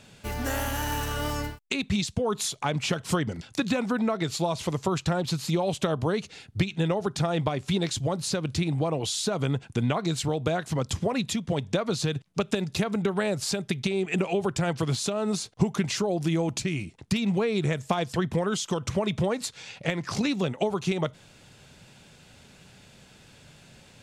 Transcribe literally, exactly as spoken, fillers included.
A P Sports, I'm Chuck Freeman. The Denver Nuggets lost for the first time since the All-Star break, beaten in overtime by Phoenix one seventeen to one oh seven. The Nuggets rolled back from a twenty-two point deficit, but then Kevin Durant sent the game into overtime for the Suns, who controlled the O T. Dean Wade had five three-pointers, scored twenty points, and Cleveland overcame a